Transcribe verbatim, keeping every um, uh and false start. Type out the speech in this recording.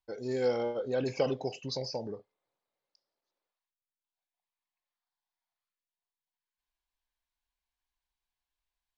et, euh, et aller faire les courses tous ensemble.